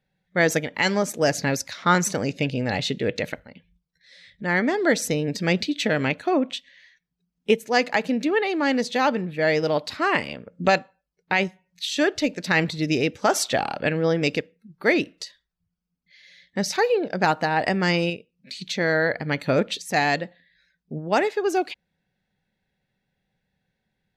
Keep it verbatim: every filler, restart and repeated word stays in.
where I was like an endless list and I was constantly thinking that I should do it differently. And I remember saying to my teacher and my coach, it's like I can do an A minus job in very little time, but I should take the time to do the A plus job and really make it great. And I was talking about that, and my teacher and my coach said, what if it was okay